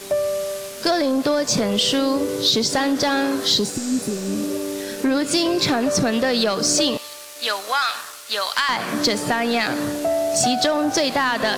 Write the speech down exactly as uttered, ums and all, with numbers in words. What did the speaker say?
哥林多前书十三章十三节，如今常存的有信、有望、有爱这三样，其中最大的